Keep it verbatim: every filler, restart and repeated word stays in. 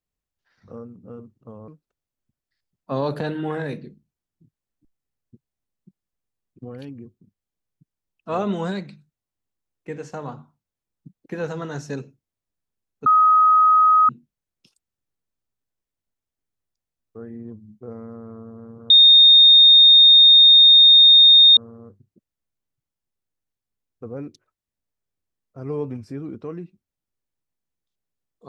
ال ال ال هو كان مهاجم. مهاجم. اه مهاجم. كده سبعة. كده ثمان أسئلة. طيب آه، آه، طب هل هل هو جنسيته إيطالي؟